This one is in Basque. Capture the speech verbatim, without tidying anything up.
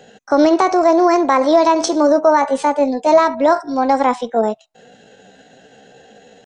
Komentatu genuen balio erantsi moduko bat izaten dutela blog monografikoek.